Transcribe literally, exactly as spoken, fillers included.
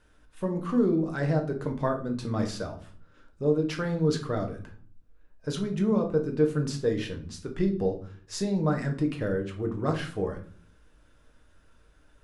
From crew, I had the compartment to myself, though the train was crowded. As we drew up at the different stations, the people, seeing my empty carriage, would rush for it.